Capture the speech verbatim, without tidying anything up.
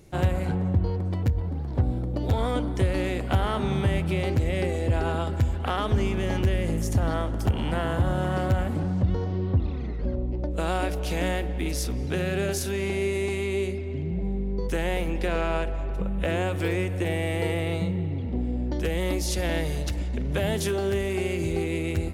One day I'm making it out. I'm leaving this town tonight. Life can't be so bittersweet. Thank God for everything. Things change eventually.